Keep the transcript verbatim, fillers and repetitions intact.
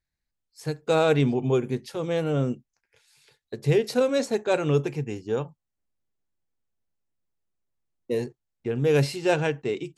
색깔이 뭐, 뭐 이렇게 처음에는 제일 처음에 색깔은 어떻게 되죠? 예, 열매가 시작할 때 익,